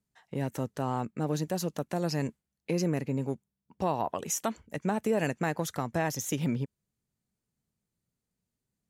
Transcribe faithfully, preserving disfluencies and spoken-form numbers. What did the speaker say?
Ja tota, mä voisin tässä ottaa tällaisen esimerkin niin kuin Paavalista. Että mä tiedän, että mä en koskaan pääse siihen, mihin